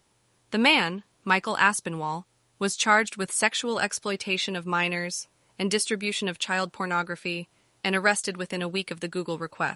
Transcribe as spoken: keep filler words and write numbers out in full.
The man, Michael Aspinwall, was charged with sexual exploitation of minors and distribution of child pornography and arrested within a week of the Google request.